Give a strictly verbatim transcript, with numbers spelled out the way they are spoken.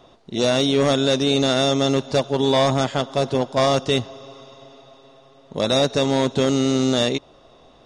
يا أيها الذين آمنوا اتقوا الله حق تقاته ولا تموتن